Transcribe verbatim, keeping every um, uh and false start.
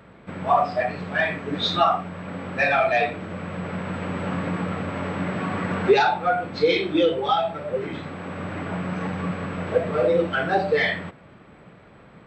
more satisfying Krishna than our life. We have got to change your work or position. But when you understand